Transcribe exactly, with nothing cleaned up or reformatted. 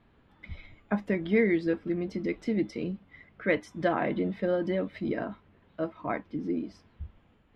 After years of limited activity, Kretz died in Philadelphia of heart disease.